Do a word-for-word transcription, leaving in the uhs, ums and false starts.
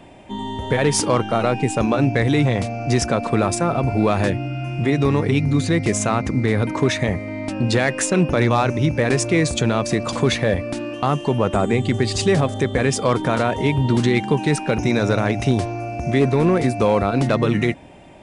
Paris और कारा के संबंध पहले हैं, जिसका खुलासा अब हुआ है। वे दोनों एक दूसरे के साथ बेहद खुश हैं। जैक्सन परिवार भी पेरिस के इस चुनाव से खुश है। आपको बता दें कि पिछले हफ्ते पेरिस और कारा एक दूसरे को किस करती नजर आई थी। वे दोनों इस दौरान डबल डेट